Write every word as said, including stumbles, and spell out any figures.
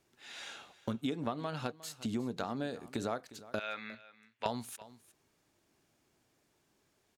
Und irgendwann mal hat die junge Dame gesagt, ähm, warum